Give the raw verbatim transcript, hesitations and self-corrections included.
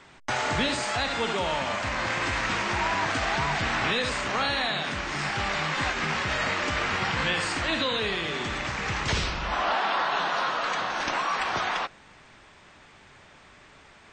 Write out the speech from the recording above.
Miss Ecuador, Miss France, Miss Italy.